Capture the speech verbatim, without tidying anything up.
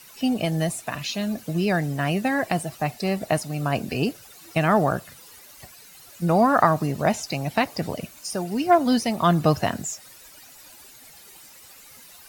Working in this fashion, we are neither as effective as we might be in our work, nor are we resting effectively. So we are losing on both ends.